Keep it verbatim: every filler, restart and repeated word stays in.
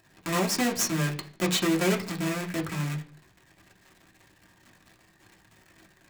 I also observed that she evaded no reply.